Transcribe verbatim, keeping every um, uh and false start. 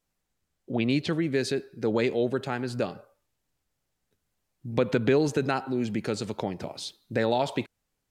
we need to revisit the way overtime is done. But the Bills did not lose because of a coin toss. They lost because